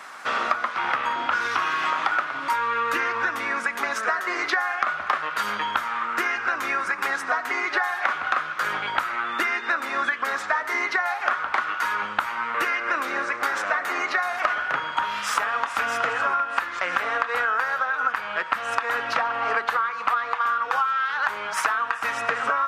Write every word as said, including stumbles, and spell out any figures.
Sound system,